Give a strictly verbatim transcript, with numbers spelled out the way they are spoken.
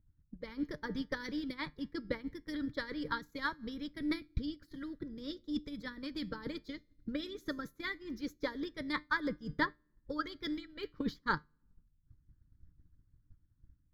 Bank अधिकारी ने इक बैंक कर्मचारी आसेआ मेरे कन्नै ठीक सलूक नेईं कीते जाने दे बारे च मेरी समस्या गी जिस चाल्ली कन्नै हल कीता, ओह्दे कन्नै में खुश हा।